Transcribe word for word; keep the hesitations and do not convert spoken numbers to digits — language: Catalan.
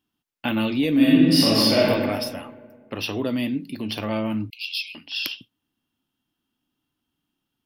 En el Iemen se'ls perd el rastre, però segurament hi conservaven possessions.